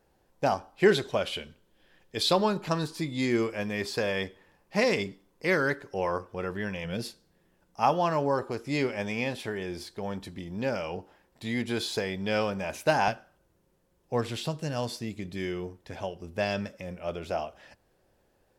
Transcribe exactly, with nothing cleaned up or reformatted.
Now, here's a question. If someone comes to you and they say, hey, Eric, or whatever your name is, I want to work with you, and the answer is going to be no, do you just say no and that's that? Or is there something else that you could do to help them and others out?